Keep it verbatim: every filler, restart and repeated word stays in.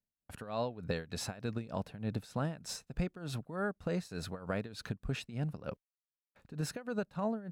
After all, with their decidedly alternative slants, the papers were places where writers could push the envelope. To discover the tolerant